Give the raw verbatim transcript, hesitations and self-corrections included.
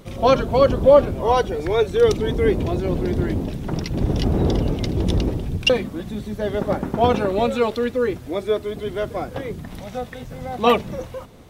Quadrant, quadrant, quadrant. Quadrant, one zero three three. one zero three three. Hey, three two six eight, verify. Quadrant, one zero three three. one zero three three, verify. one zero three three, verify. Load.